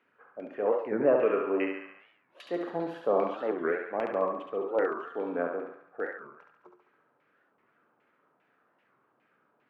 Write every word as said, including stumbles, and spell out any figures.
until inevitably sticks and stones may break my bones, but words will never hurt.